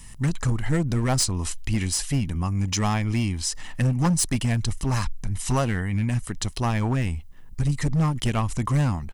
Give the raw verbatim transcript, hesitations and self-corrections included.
Redcoat heard the rustle of Peter's feet among the dry leaves, and at once began to flap and flutter in an effort to fly away, but he could not get off the ground.